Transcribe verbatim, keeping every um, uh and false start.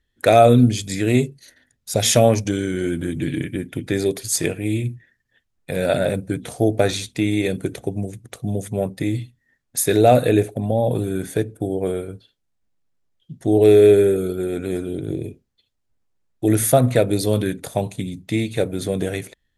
calme, je dirais. Ça change de, de, de, de, de toutes les autres séries. Euh, un peu trop agitée, un peu trop, mouv- trop mouvementée. Celle-là, elle est vraiment euh, faite pour euh, pour euh, le, le- pour le fan qui a besoin de tranquillité, qui a besoin de réflexion.